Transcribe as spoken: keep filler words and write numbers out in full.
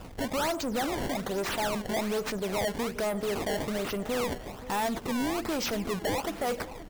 The grant running center is signed one week of the Rajiv Gandhi Assassination case and communication to that effect